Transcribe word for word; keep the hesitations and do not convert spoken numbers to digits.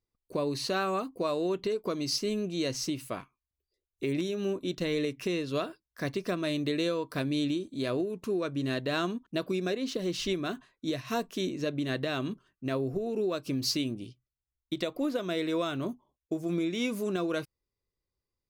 kwa usawa kwa wote kwa misingi ya sifa. Elimu itaelekezwa katika maendeleo kamili ya utu wa binadamu na kuimarisha heshima ya haki za binadamu na uhuru wa kimsingi. Itakuza maelewano, uvumilivu na urafiki